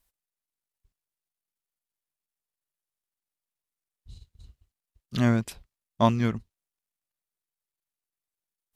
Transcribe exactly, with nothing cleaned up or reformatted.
Evet. Anlıyorum.